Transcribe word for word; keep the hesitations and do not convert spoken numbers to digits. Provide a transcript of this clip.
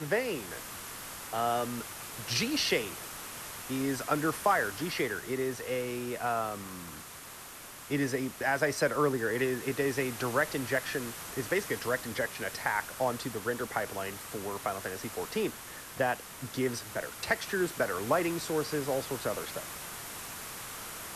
vein. Um, G-Shade is under fire. G-Shader. It is a, um, it is a, as I said earlier, it is, it is a direct injection, it's basically a direct injection attack onto the render pipeline for Final Fantasy fourteen that gives better textures, better lighting sources, all sorts of other stuff.